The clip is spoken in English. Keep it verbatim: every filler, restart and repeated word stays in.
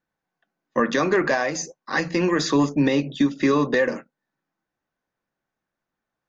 For younger guys, I think results make you feel better.